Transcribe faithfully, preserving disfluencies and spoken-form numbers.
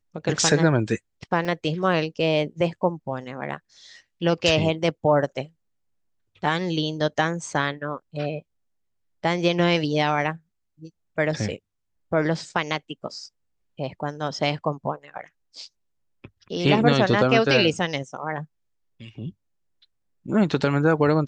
porque el fana- Exactamente. fanatismo es el que descompone, ¿verdad? Lo que es Sí, el deporte, tan lindo, tan sano, eh, tan lleno de vida, ¿verdad? Y- Pero sí. sí, por los fanáticos es cuando se descompone, ¿verdad? Y Sí, las no, y personas que totalmente. utilizan eso, ¿verdad? Ujú. No, y totalmente de acuerdo